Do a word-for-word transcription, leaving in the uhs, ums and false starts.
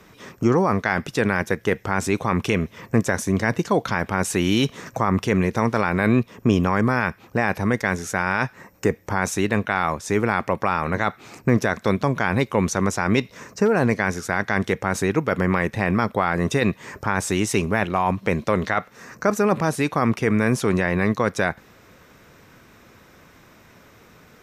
อยู่ระหว่างการพิจารณาจะเก็บภาษีความเค็มเนื่องจากสินค้าที่เข้าข่ายภาษีความเค็มในท้องตลาดนั้นมีน้อยมากและอาจทำให้การศึกษาเก็บภาษีดังกล่าวเสียเวลาเปล่าๆนะครับเนื่องจากตนต้องการให้กรมสรรพสามิตใช้เวลาในการศึกษาการเก็บภาษีรูปแบบใหม่ๆแทนมากกว่าอย่างเช่นภาษีสิ่งแวดล้อมเป็นต้นครับครับสำหรับภาษีความเค็มนั้นส่วนใหญ่นั้นก็จะ